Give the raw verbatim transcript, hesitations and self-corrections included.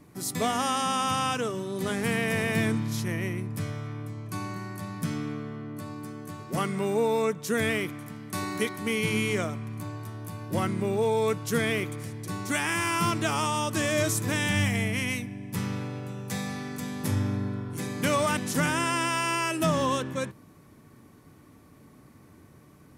this bottle and chain. One more drink to pick me up, one more drink to drown all this pain. You know I try, Lord, but